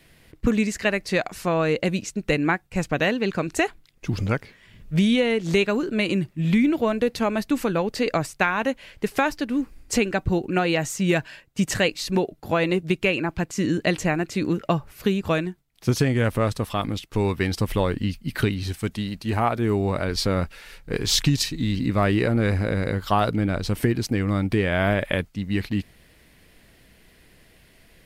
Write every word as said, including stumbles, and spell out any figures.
politisk redaktør for øh, Avisen Danmark. Kasper Dahl, velkommen til. Tusind tak. Vi øh, lægger ud med en lynrunde. Thomas, du får lov til at starte. Det første, du tænker på, når jeg siger de tre små grønne, Veganerpartiet, Alternativet og Frie Grønne? Så tænker jeg først og fremmest på venstrefløj i, i krise, fordi de har det jo altså øh, skidt i, i varierende øh, grad, men altså fællesnævneren, det er, at de virkelig